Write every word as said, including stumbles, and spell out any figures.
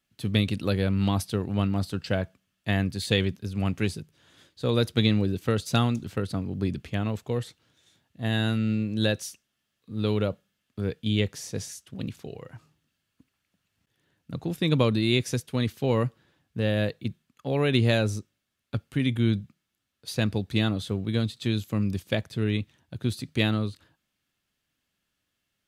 to make it like a master, one master track, and to save it as one preset. So let's begin with the first sound. The first sound will be the piano, of course. And let's load up the E X S twenty-four. The cool thing about the E X S twenty-four, that it already has a pretty good sample piano. So we're going to choose from the factory acoustic pianos.